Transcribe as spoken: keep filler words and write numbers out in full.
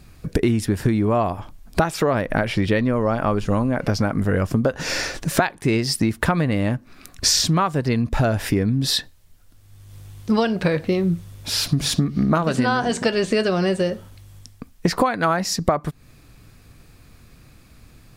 at ease with who you are. That's right, actually, Jen, you're right. I was wrong. That doesn't happen very often. But the fact is, that you've come in here smothered in perfumes. One perfume. Sm- smothered it's in. It's not as good as the other one, is it? It's quite nice, but